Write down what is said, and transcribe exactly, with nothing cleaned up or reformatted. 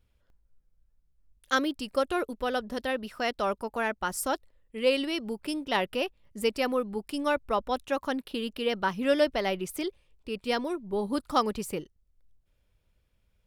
আমি টিকটৰ উপলব্ধতাৰ বিষয়ে তৰ্ক কৰাৰ পাছত ৰে'লৱে বুকিং ক্লাৰ্কে যেতিয়া মোৰ বুকিঙৰ প্ৰ পত্ৰখন খিৰিকীৰে বাহিৰলৈ পেলাই দিছিল তেতিয়া মোৰ বহুত খং উঠিছিল।